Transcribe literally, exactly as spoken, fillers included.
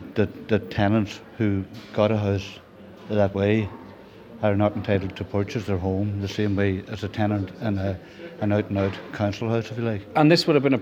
that the tenants who got a house that way are not entitled to purchase their home the same way as a tenant in a, an out-and-out council house, if you like. And this would have been a